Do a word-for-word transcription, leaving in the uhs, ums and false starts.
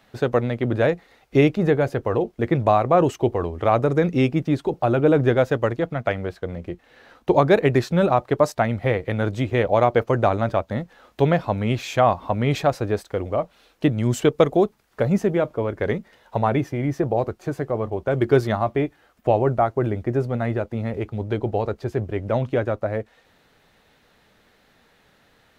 से पढ़ने की बजाय एक ही जगह से पढ़ो, लेकिन बार बार उसको पढ़ो, रादर देन एक ही चीज को अलग अलग जगह से पढ़ के अपना टाइम वेस्ट करने की। तो अगर एडिशनल आपके पास टाइम है, एनर्जी है और आप एफर्ट डालना चाहते हैं, तो मैं हमेशा हमेशा सजेस्ट करूंगा कि न्यूज़पेपर को कहीं से भी आप कवर करें। हमारी सीरीज से बहुत अच्छे से कवर होता है, बिकॉज यहाँ पे फॉरवर्ड बैकवर्ड लिंकेजेस बनाई जाती हैं, एक मुद्दे को बहुत अच्छे से ब्रेक डाउन किया जाता है।